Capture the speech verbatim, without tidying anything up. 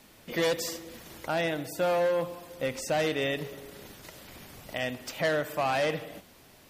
Secrets, I am so excited and terrified